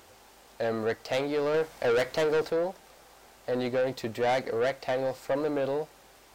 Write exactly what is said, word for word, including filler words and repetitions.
um, rectangular a rectangle tool, and you're going to drag a rectangle from the middle